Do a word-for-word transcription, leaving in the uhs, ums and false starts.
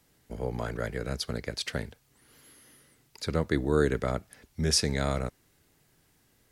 the whole mind right here, that's when it gets trained. So don't be worried about missing out on